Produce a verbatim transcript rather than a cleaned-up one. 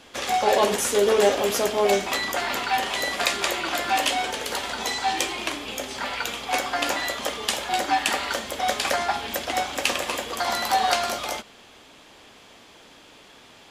Oh, I'm still doing it. I'm still pulling.